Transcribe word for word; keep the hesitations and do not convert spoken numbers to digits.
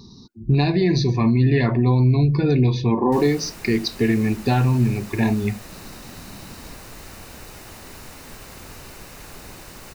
Nadie en su familia habló nunca de los horrores que experimentaron en Ucrania.